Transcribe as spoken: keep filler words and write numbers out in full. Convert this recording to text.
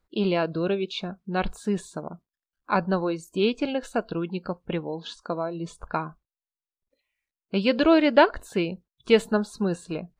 Илеодоровича Нарциссова, одного из деятельных сотрудников Приволжского листка. Ядро редакции, в тесном смысле,